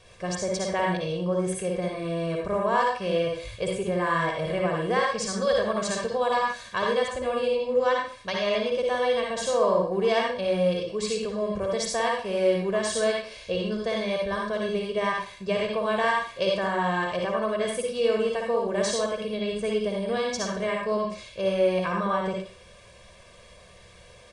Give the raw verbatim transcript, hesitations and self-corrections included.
gaztetxetan egingo dizkieten e, probak e, ez direla errebalidak esan du, eta bueno, sartuko gara adierazpen horien inguruan, baina lehenik eta baina kaso gurean e, ikusi ditugun protestak, e, gurasoek egin duten e, plantoari begira jarriko gara, eta, eta bueno, bereziki horietako guraso batekin ere hitz egiten genuen, Txantreako e, ama batek